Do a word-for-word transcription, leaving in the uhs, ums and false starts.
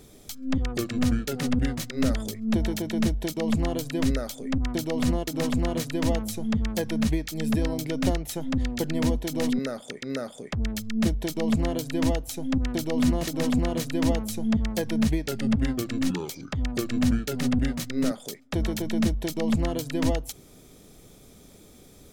Нахуй. Ты, ты, ты, ты, ты, ты должна раздев... Нахуй. Ты должна, ты должна раздеваться. Этот бит не сделан для танца. Под него ты должна... Нахуй, нахуй. Ты, ты должна раздеваться. Ты должна, ты должна раздеваться. Этот бит... Этот бит, этот нахуй. Этот бит, этот бит, нахуй. Ты, ты, ты, ты, ты, ты должна раздеваться.